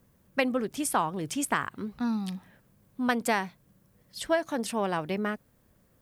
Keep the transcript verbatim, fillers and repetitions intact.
เป็นบุรุษที่สองหรือที่สามมันจะช่วยคอนโทรลเราได้มาก